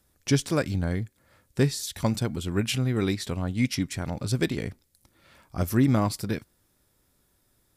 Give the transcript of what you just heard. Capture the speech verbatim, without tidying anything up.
Just to let you know, this content was originally released on our YouTube channel as a video. I've remastered it